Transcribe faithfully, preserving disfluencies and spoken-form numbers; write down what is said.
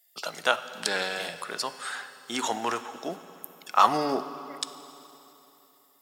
답니다. 네. 그래서 이 건물을 보고 아무